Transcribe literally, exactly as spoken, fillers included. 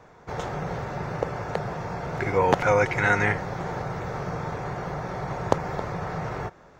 Big old pelican on there.